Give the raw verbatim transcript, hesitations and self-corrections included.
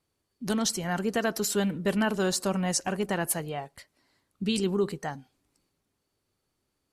Donostian argitaratu zuen Bernardo Estornes argitaratzaileak, bi liburukitan.